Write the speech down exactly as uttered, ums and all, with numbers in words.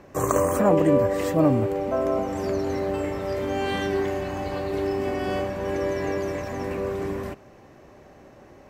시원한 물입니다. 시원한 물.